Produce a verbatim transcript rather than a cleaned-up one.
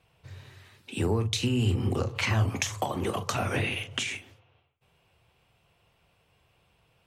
Your team will count on your courage.